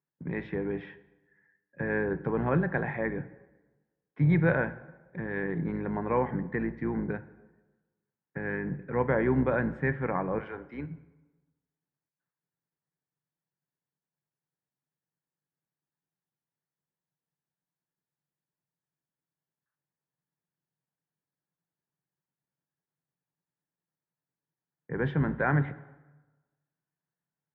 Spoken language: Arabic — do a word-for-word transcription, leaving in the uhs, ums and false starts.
ماشي يا باشا. آه طب انا هقول لك على حاجة. تيجي بقى، آه يعني لما نروح من تالت يوم ده، آه رابع يوم بقى نسافر على الأرجنتين. يا باشا ما انت عامل ح-